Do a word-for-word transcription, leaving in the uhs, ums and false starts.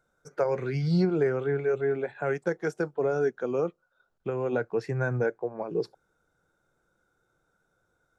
Está horrible, horrible, horrible. Ahorita que es temporada de calor, luego la cocina anda como a los